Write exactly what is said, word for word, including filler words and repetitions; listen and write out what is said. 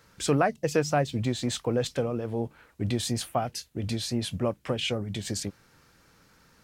So light exercise reduces cholesterol level, reduces fat, reduces blood pressure, reduces